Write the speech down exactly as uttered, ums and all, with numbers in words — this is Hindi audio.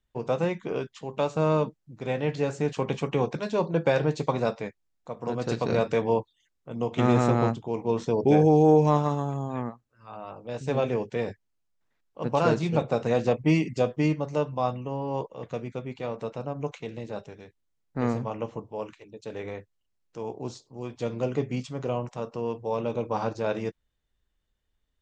होता था एक छोटा सा ग्रेनेड जैसे छोटे छोटे होते हैं ना, जो अपने पैर में चिपक जाते हैं, कपड़ों में अच्छा चिपक अच्छा। जाते हैं वो, हाँ नोकीले हाँ से हाँ। कुछ गोल गोल से ओ होते हैं। हो हो हाँ हाँ हाँ हाँ। हाँ वैसे हम्म, वाले होते हैं। और बड़ा अच्छा अजीब अच्छा। लगता था यार, जब भी जब भी मतलब मान लो कभी कभी क्या होता था ना, हम लोग खेलने जाते थे, जैसे हाँ मान लो फुटबॉल खेलने चले गए, तो उस वो जंगल के बीच में ग्राउंड था, तो बॉल अगर बाहर जा रही है